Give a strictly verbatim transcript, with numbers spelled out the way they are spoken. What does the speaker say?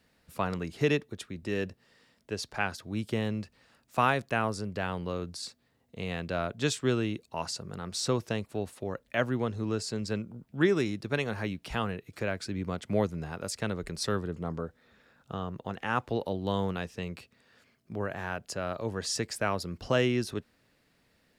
finally hit it, which we did this past weekend. five thousand downloads, and uh, just really awesome. And I'm so thankful for everyone who listens. And really, depending on how you count it, it could actually be much more than that. That's kind of a conservative number. Um, on Apple alone, I think we're at uh, over six thousand plays, which